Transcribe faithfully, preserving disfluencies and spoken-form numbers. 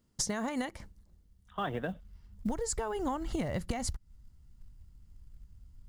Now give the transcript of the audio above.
Now, hey, Nick. Hi, Heather. What is going on here? If gas